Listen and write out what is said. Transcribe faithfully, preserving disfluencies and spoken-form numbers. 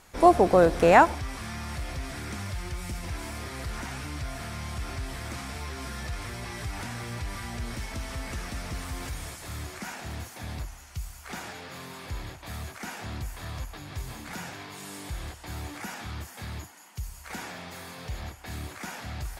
꼭 보고 올게요.